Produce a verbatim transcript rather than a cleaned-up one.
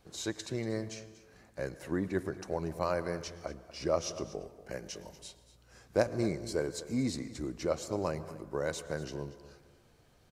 sixteen inch and three different twenty-five inch adjustable pendulums. That means that it's easy to adjust the length of the brass pendulum